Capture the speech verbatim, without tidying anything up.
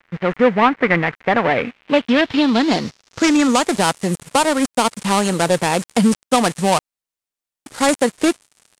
details you'll want for your next getaway, like European linen, premium luggage options, buttery soft Italian leather bags, and so much more. Price that fits